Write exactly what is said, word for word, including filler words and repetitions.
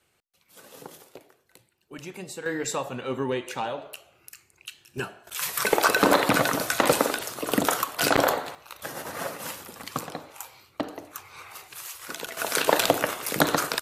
Would you consider yourself an overweight child? No.